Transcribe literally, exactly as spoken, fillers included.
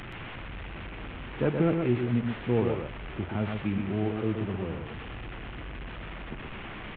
Deborah is an explorer who has been all over the world.